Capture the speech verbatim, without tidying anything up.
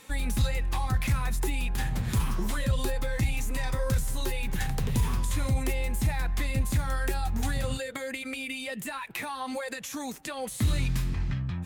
Screens lit, archives deep. Real liberty's never asleep. Tune in, tap in, turn up. real liberty media dot com, where the truth don't sleep.